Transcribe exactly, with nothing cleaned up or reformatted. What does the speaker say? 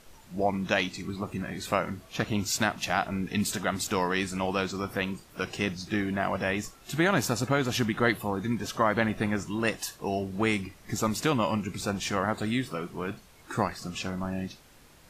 one date he was looking at his phone, checking Snapchat and Instagram stories and all those other things the kids do nowadays. To be honest, I suppose I should be grateful he didn't describe anything as lit or wig, because I'm still not one hundred percent sure how to use those words. Christ, I'm showing my age.